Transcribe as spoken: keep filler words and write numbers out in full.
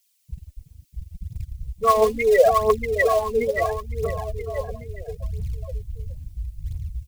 Oh yeah, oh yeah, oh yeah, oh yeah.